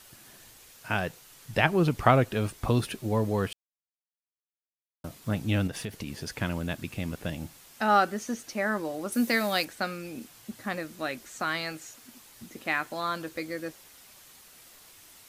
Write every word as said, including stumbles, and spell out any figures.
uh, that was a product of post-World War, like, you know, in the fifties is kind of when that became a thing. Oh, this is terrible. Wasn't there, like, some kind of, like, science decathlon to figure this?